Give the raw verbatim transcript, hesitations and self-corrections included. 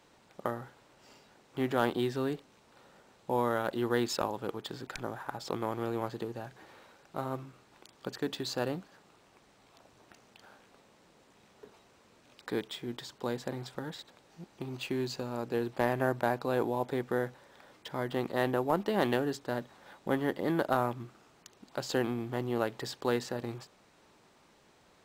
or new drawing easily, or uh, erase all of it, which is a kind of a hassle. No one really wants to do that. Um, let's go to settings. Go to display settings first. You can choose, uh, there's banner, backlight, wallpaper, charging, and uh, one thing I noticed that when you're in um, a certain menu like display settings,